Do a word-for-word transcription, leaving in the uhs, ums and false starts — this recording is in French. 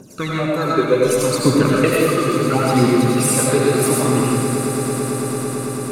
Quand il y a un table de la distance focale F, l'anti-optique s'appelle focomètre.